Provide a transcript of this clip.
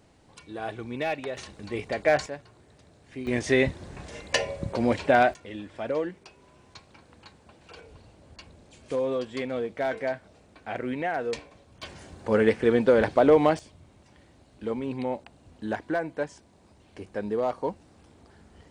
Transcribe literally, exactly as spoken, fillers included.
Las luminarias de esta casa, fíjense cómo está el farol, todo lleno de caca, arruinado por el excremento de las palomas. Lo mismo las plantas que están debajo,